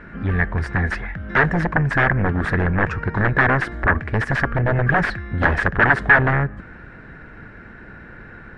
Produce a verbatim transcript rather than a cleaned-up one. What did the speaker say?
y en la constancia. Antes de comenzar, me gustaría mucho que comentaras por qué estás aprendiendo inglés, ya sea por la escuela,